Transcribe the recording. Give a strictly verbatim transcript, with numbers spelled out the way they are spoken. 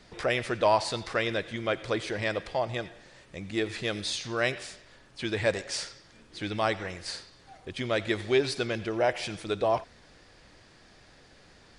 Praying for Dawson, praying that you might place your hand upon him and give him strength through the headaches, through the migraines, that you might give wisdom and direction for the doctor.